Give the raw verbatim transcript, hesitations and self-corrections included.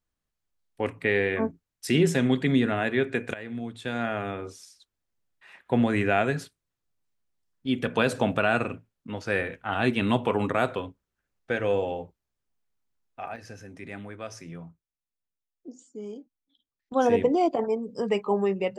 porque Ok. sí, ser multimillonario te trae muchas comodidades y te puedes comprar, no sé, a alguien, ¿no? Por un rato, pero, ay, se sentiría muy vacío. Sí. Bueno, Sí, depende de- también de cómo inviertas.